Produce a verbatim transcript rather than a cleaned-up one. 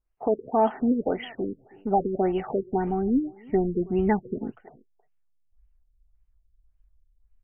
خودخواه می‌باشید و برای خودنمایی زندگی نکنید.